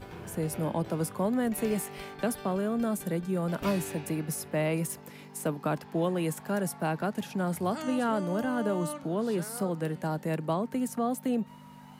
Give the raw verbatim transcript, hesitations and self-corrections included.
No Otavas konvencijas, kas palielinās reģiona aizsardzības spējas. Savukārt Polijas karaspēka atrašanās Latvijā norāda uz Polijas solidaritāti ar Baltijas valstīm